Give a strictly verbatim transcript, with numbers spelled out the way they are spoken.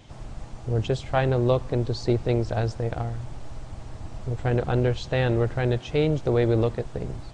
We're just trying to look and to see things as they are. We're trying to understand, we're trying to change the way we look at things.